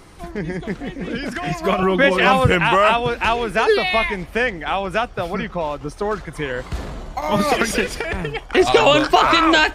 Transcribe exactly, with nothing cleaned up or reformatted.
He's going, He's going real Bitch, I was, him, I, I, was, I was at the fucking thing. I was at the, what do you call it? The storage container. Oh, oh shit. He's going oh, fucking nuts.